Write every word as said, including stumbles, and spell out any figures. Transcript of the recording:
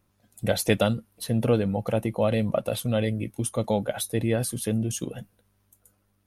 Gaztetan, Zentro Demokratikoaren Batasunaren Gipuzkoako gazteria zuzendu zuen.